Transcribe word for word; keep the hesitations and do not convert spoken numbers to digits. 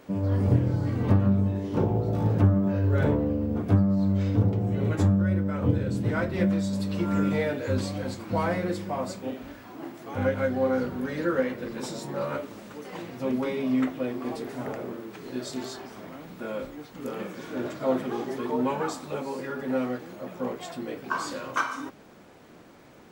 And what's great about this, the idea of this is to keep your hand as, as quiet as possible. I, I want to reiterate that this is not the way you play pizzicato. This is the, the, the, the lowest level ergonomic approach to making a sound.